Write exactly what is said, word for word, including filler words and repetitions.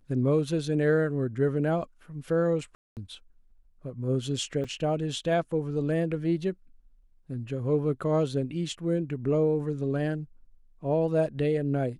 Then Moses and Aaron were driven out from Pharaoh's presence. But Moses stretched out his staff over the land of Egypt, and Jehovah caused an east wind to blow over the land all that day and night.